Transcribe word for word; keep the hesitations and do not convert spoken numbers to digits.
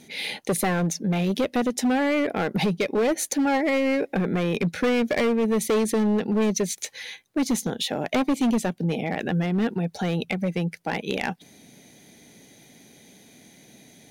The sounds may get better tomorrow, or it may get worse tomorrow, or it may improve over the season. We're just, we're just not sure. Everything is up in the air at the moment. We're playing everything by ear.